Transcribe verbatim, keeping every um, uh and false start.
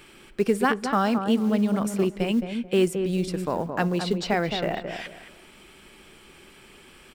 Because that time, even when you're not sleeping, is beautiful, and we should cherish it.